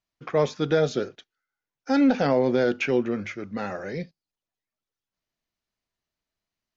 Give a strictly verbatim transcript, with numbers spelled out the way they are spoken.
across the desert, and how their children should marry.